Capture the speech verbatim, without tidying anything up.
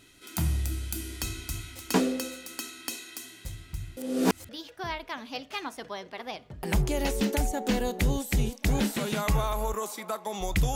Disco de Arcángel que no se pueden perder. No quieres sustancia, pero tú sí, tú sí. Soy abajo, Rosita, como tú.